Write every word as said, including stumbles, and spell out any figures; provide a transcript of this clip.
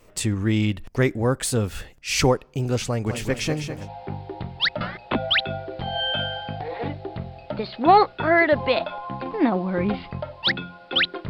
to read great works of short English language fiction. This won't hurt a bit. No worries.